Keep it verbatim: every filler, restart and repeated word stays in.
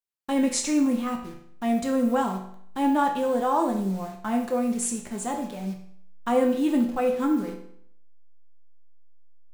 I am extremely happy. I am doing well. I am not ill at all anymore. I am going to see Cosette again. I am even quite hungry.